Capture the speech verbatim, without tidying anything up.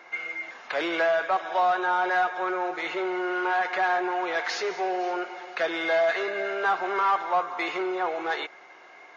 كلا بل ران على قلوبهم ما كانوا يكسبون كلا إنهم عن ربهم يومئذ